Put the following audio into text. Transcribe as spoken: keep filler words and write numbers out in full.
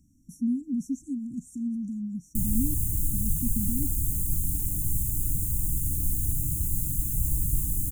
İsmail Düşünsene İstanbul'dan başladığını Başka kadar